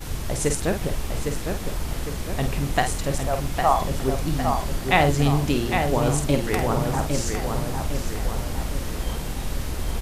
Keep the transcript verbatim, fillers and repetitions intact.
A sister, a sister, and confessed herself with evil, as indeed was everyone, everyone, everyone.